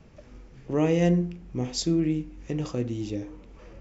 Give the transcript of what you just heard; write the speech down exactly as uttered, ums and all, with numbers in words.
Rayyan Mahsuri and Khadija